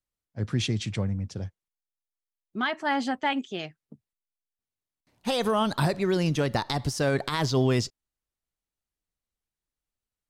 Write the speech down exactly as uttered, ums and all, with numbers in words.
I appreciate you joining me today. My pleasure. Thank you. Hey, everyone. I hope you really enjoyed that episode. As always,